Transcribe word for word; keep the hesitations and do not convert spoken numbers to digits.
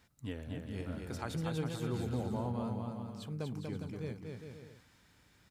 예, 예, 예, 예. 그 사십 년 전 기술로 보면 어마어마한 첨단 무기였는데